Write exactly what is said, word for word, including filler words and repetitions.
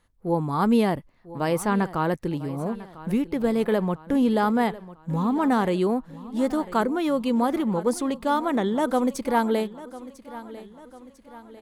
உன் மாமியார் வயசான காலத்துலயும் வீட்டு வேலைகள மட்டும் இல்லாம மாமனாரையும் ஏதோ கர்மயோகி மாதிரி முகம் சுளிக்காம நல்லா கவனிச்சுக்கிறாங்களே.